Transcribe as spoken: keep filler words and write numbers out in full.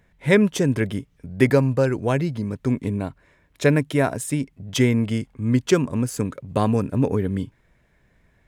ꯍꯦꯝꯆꯟꯗ꯭ꯔꯒꯤ ꯗꯤꯒꯝꯕꯔ ꯋꯥꯔꯤꯒꯤ ꯃꯇꯨꯡ ꯏꯟꯅ ꯆꯅꯀ꯭ꯌ ꯑꯁꯤ ꯖꯦꯟꯒꯤ ꯃꯤꯆꯝ ꯑꯃꯁꯨꯡ ꯚꯥꯃꯣꯟ ꯑꯃ ꯑꯣꯏꯔꯝꯃꯤ꯫